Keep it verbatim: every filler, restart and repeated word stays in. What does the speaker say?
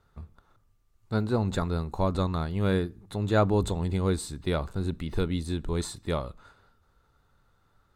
但这种讲的很夸张啦，因为钟家波总一天会死掉，但是比特币是不会死掉的。